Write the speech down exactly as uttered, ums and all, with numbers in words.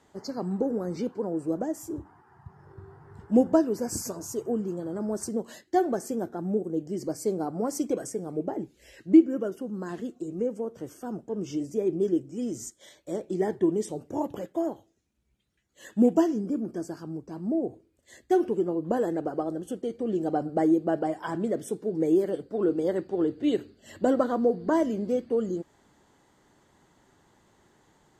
Bachaka mbongo anje pour na ozwa basi. Mobali oza censé olingana na mwasi non. Tant basenga amour l'église basenga mwasi te basenga mobali. Bible baso mari aimez votre femme comme Jésus a aimé l'église. Hein, il a donné son propre corps. Mobali nde mutazaka mutamo. Tant que nous bala na baba na biso te to linga ba ba ba ami na biso pour meilleur pour le meilleur et pour le pire. Balbara mobali nde to linga